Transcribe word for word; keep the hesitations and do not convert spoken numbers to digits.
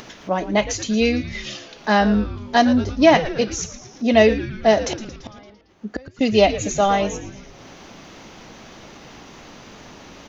right next to you. Um, and yeah, it's, you know, uh, go through the exercise.